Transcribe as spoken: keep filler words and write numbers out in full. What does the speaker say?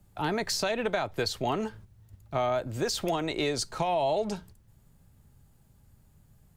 I'm excited about this one. Uh, this one is called